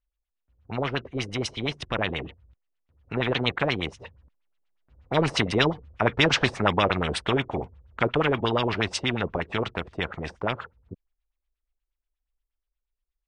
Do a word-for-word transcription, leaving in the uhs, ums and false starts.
Может, и здесь есть параллель? Наверняка есть. Он сидел, опершись на барную стойку, которая была уже сильно потерта в тех местах,